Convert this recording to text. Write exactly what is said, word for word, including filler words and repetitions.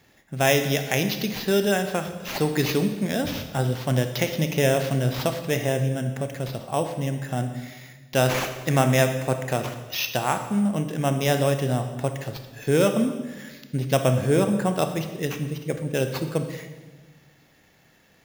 weil die Einstiegshürde einfach so gesunken ist, also von der Technik her, von der Software her, wie man einen Podcast auch aufnehmen kann, dass immer mehr Podcasts starten und immer mehr Leute nach Podcast hören. Und ich glaube, beim Hören kommt auch ist ein wichtiger Punkt, der dazu kommt,